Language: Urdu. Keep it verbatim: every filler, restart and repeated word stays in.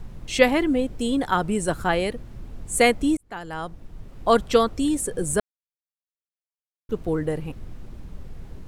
شہر میں تین آبی ذخائر، سینتیس تالاب اور چونتیس ضبط پولڈر ہیں۔